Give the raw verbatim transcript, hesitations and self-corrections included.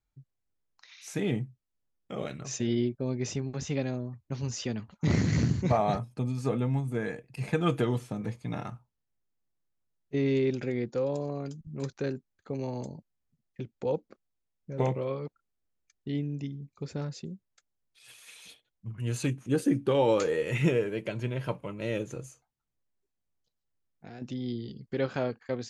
Sí, bueno. Sí, como que sin música no, no funciono. Va, va. Entonces hablemos de qué género te gusta antes que nada. El reggaetón, me gusta el, como el pop, el Pop. rock, indie, cosas así. Yo soy, yo soy todo de, de canciones japonesas. A ti, pero ja- ja-